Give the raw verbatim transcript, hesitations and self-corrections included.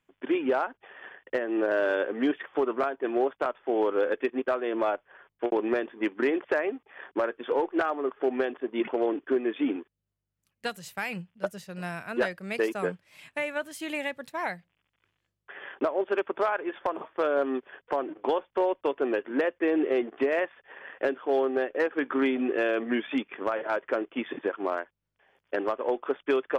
drie jaar. En uh, Music for the Blind and More staat voor, uh, het is niet alleen maar voor mensen die blind zijn, maar het is ook namelijk voor mensen die gewoon kunnen zien. Dat is fijn. Dat is een, uh, een ja, leuke mix zeker. Dan. Hey, wat is jullie repertoire? Nou, onze repertoire is vanaf um, van gospel tot en met Latin en jazz en gewoon uh, evergreen uh, muziek waar je uit kan kiezen, zeg maar. En wat ook gespeeld kan